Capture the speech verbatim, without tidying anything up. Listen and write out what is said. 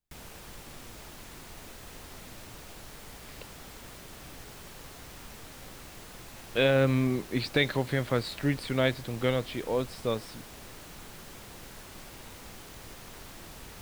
Ähm, ich denke auf jeden Fall Streets United und Gönnergy All-Stars